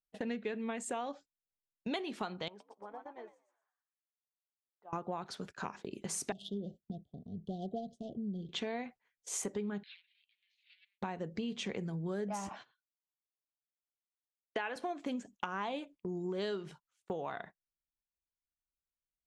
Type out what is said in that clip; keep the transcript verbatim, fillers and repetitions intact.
and a good myself. Many fun things, but one of them is dog walks with coffee, especially with my partner. Dog walks out in nature, sipping my by the beach or in the woods. Yeah. That is one of the things I live for.